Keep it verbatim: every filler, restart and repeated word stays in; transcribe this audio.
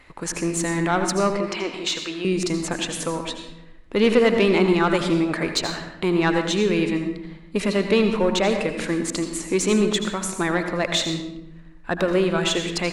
was concerned, I was well content he should be used in such a sort. But if it had been any other human creature, any other Jew even, if it had been poor Jacob, for instance, whose image crossed my recollection, I believe I should have taken